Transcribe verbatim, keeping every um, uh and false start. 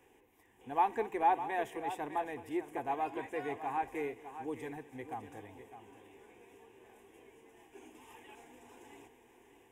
नामांकन के बाद में अश्विनी शर्मा ने जीत का दावा करते हुए कहा कि वो जनहित में काम करेंगे।